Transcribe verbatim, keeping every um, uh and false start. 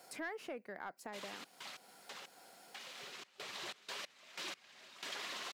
Turn shaker upside down.